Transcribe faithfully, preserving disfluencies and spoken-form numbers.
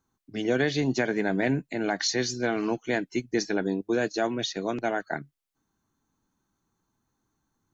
Millores i enjardinament en l'accés del nucli antic des de l'avinguda Jaume segon d'Alacant.